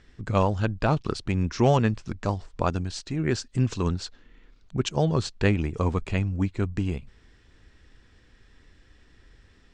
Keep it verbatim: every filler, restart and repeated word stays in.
The girl had doubtless been drawn into the gulf by the mysterious influence which almost daily overcame weaker beings.